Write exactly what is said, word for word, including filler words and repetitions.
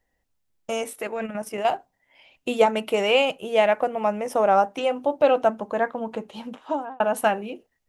este, bueno, en la ciudad. Y ya me quedé y ya era cuando más me sobraba tiempo, pero tampoco era como que tiempo para salir.